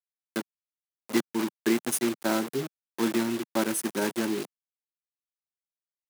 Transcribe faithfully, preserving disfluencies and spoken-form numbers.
de couro preta sentado olhando para a cidade além.